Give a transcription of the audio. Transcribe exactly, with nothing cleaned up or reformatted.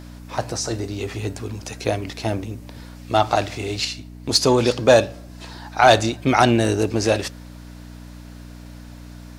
حتى الصيدلية فيها الدواء المتكامل كاملين، ما قال فيها أي شيء. مستوى الإقبال عادي، مع أن مازال